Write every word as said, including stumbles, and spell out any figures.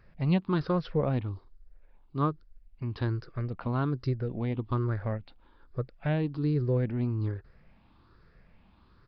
And yet my thoughts were idle, not intent on the calamity that weighed upon my heart, but idly loitering near it.